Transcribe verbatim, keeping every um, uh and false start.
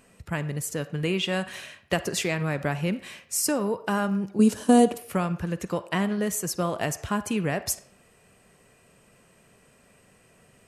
the Prime Minister of Malaysia, Datuk Sri Anwar Ibrahim. So um, we've heard from political analysts as well as party reps